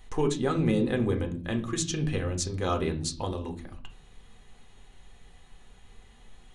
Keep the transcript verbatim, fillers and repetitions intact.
Put young men and women and Christian parents and guardians on the lookout.